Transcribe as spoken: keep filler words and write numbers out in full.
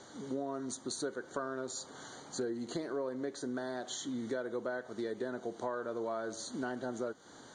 one specific furnace, so you can't really mix and match. You got to go back with the identical part, otherwise nine times out of